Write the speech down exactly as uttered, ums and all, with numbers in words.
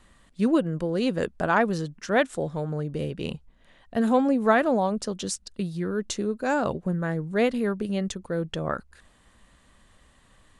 You wouldn't believe it, but I was a dreadful homely baby, and homely right along till just a year or two ago, when my red hair began to grow dark.